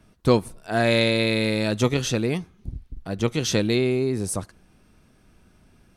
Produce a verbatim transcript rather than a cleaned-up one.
טוב, הג'וקר שלי, הג'וקר שלי זה שחק...